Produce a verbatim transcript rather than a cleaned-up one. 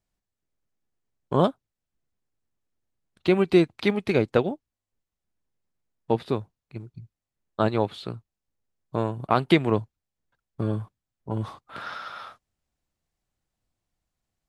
어? 깨물대, 깨물대가 있다고? 없어. 깨물대. 아니, 없어. 어, 안 깨물어. 어, 어.